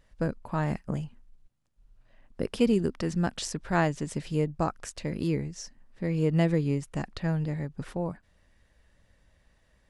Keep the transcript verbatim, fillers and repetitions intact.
but quietly. But Kitty looked as much surprised as if he had boxed her ears, for he had never used that tone to her before.